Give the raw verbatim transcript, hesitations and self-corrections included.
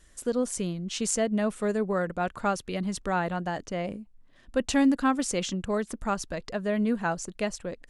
little scene, she said no further word about Crosby and his bride on that day, but turned the conversation towards the prospect of their new house at Guestwick.